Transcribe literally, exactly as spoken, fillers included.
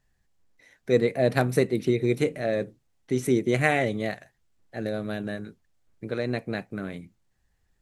ตื่นอีกเออทำเสร็จอีกทีคือที่เออตีสี่ตีห้าอย่างเงี้ยอะไรประมาณนั้นมันก็เลยหนักๆหน่อย